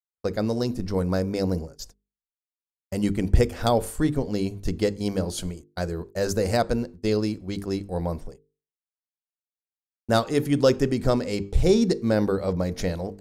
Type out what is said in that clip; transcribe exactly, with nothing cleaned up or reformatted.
Click on the link to join my mailing list. And you can pick how frequently to get emails from me, either as they happen, daily, weekly, or monthly. Now, if you'd like to become a paid member of my channel